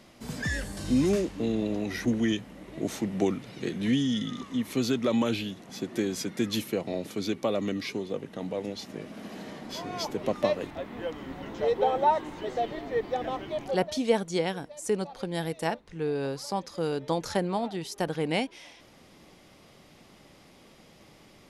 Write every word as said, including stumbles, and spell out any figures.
Nous, on jouait au football. Et lui, il faisait de la magie. C'était, c'était différent. On ne faisait pas la même chose avec un ballon. C'était pas pareil. La Piverdière, c'est notre première étape, le centre d'entraînement du Stade Rennais.